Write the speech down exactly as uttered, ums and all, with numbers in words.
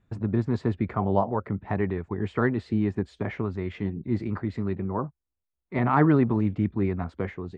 as the business has become a lot more competitive, what you're starting to see is that specialization is increasingly the norm. And I really believe deeply in that specialization.